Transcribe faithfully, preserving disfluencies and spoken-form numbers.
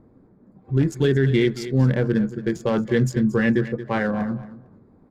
Police later gave sworn evidence that they saw Jensen brandish a firearm.